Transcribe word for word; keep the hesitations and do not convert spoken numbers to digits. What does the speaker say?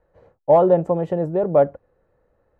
all the information is there, but